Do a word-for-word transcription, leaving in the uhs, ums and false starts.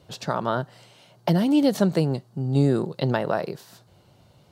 trauma, and I needed something new in my life.